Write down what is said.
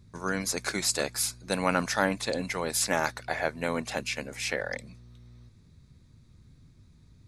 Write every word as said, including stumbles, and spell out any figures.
room's acoustics, then when I'm trying to enjoy a snack I have no intention of sharing.